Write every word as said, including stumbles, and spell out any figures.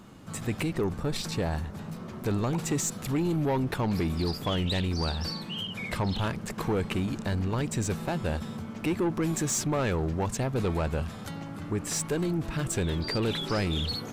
to the Giggle Pushchair, the lightest three in one combi you'll find anywhere. Compact, quirky and light as a feather, Giggle brings a smile whatever the weather. With stunning pattern and coloured frame,